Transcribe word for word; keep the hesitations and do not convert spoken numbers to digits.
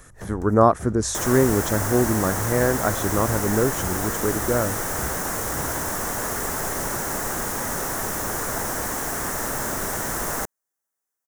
If it were not for this string which I hold in my hand, I should not have a notion of which way to go.